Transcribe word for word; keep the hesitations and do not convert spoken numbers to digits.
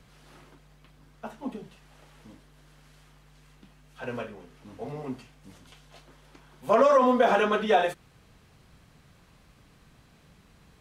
ata mo jonti hada madi woni o mo munti valoro mo be hada madi yale